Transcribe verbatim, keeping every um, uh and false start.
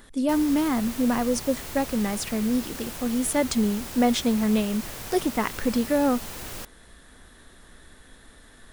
The young man whom I was with recognized her immediately, for he said to me, mentioning her name, "Look at that pretty girl."